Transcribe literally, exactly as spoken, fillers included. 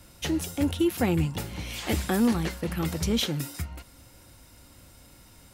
and keyframing. And unlike the competition,